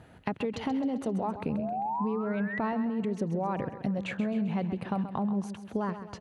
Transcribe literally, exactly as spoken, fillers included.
After ten minutes of walking, we were in five meters of water and the terrain had become almost flat.